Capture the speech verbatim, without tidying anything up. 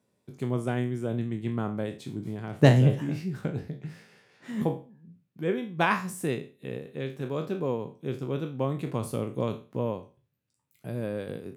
که ما زنگ میزنیم میگیم منبع چی بود این حرف زدی. خب ببین بحث ارتباط با ارتباط بانک پاسارگاد با